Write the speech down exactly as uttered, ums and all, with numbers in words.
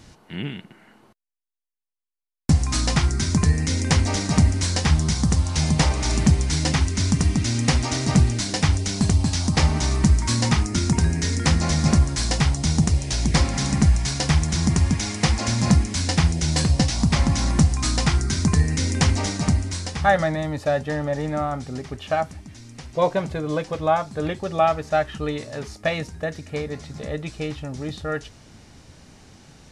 Mm. Hi, my name is uh, Jerry Merino. I'm the Liquid Chef. Welcome to the Liquid Lab. The Liquid Lab is actually a space dedicated to the education, research,